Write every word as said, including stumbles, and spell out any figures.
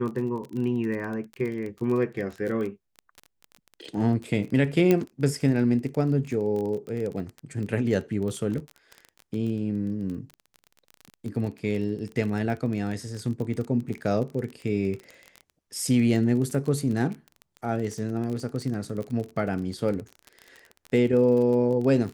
no tengo ni idea de qué, como de qué hacer hoy. Ok, mira que pues generalmente cuando yo, eh, bueno, yo en realidad vivo solo y, mm, y como que el, el tema de la comida a veces es un poquito complicado porque si bien me gusta cocinar, a veces no me gusta cocinar solo como para mí solo. Pero bueno,